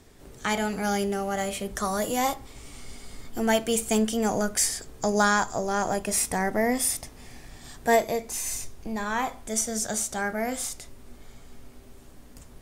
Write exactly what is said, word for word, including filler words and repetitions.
I don't really know what I should call it yet. You might be thinking it looks a lot, a lot like a starburst, but it's not. This is a starburst.